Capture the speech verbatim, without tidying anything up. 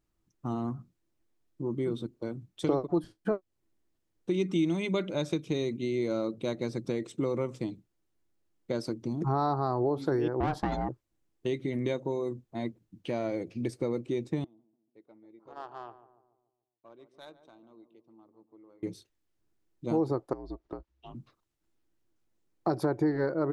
हाँ, वो भी हो सकता है, चलो तो कोई- कुछ। तो ये तीनों ही बट ऐसे थे कि अ, क्या कह सकते हैं, एक्सप्लोरर थे, कह सकते हैं। हाँ हाँ, वो सही है, एक वो सही है। एक इंडिया को एक, क्या डिस्कवर किए थे, एक अमेरिका हाँ हाँ, और एक शायद चाइना को किए थे, मार्को पोलो आई गेस, जहाँ हो तक। सकता है, हो सकता है। हाँ। अच्छा ठीक है।